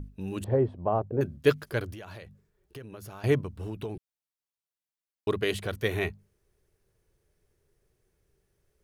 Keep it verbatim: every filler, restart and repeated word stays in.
मुझे इस बात ने दिक् कर दिया है कि मज़ाहिब भूतों को पेश करते हैं।